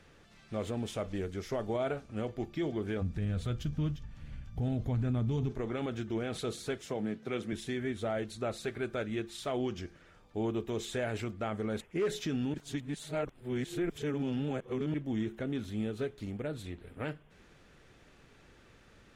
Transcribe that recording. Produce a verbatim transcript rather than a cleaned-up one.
Nós vamos saber disso agora, né, o porquê o governo tem essa atitude, com o coordenador do Programa de Doenças Sexualmente Transmissíveis, AIDS, da Secretaria de Saúde, o doutor Sérgio Dávila. Este número se distribui ser um distribuir camisinhas aqui em Brasília, não é?